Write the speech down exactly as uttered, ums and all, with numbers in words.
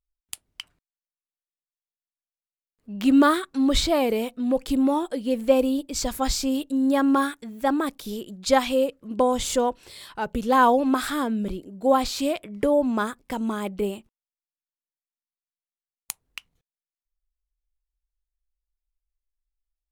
Ngima, mucere, mukimo, githeri, cabaci, nyama, thamaki, njahi, mboco, pilau, mahamri, ngwaci, nduma, kamande.